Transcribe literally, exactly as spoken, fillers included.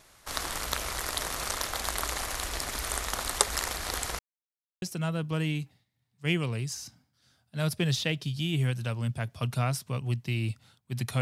Just another bloody re-release. I know it's been a shaky year here at the Double Impact Podcast, but with the with the COVID